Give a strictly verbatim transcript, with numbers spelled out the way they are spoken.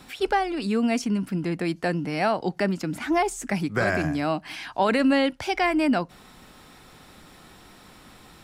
휘발유 이용하시는 분들도 있던데요. 옷감이 좀 상할 수가 있거든요. 네. 얼음을 팩 안에 넣고